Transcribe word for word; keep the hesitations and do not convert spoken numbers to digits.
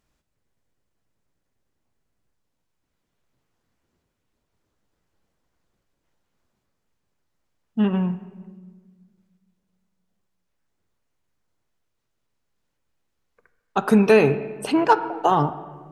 응, 응. 아, 근데 생각보다